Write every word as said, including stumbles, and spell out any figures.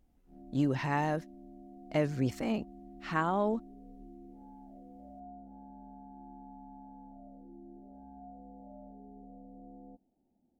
You have everything. How